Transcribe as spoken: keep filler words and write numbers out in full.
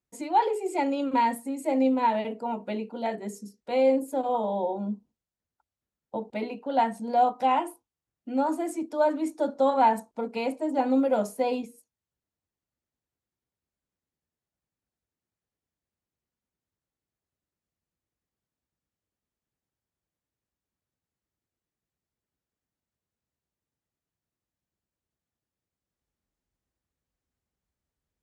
Pues igual y si se anima, sí se anima a ver como películas de suspenso o, o películas locas. No sé si tú has visto todas, porque esta es la número seis.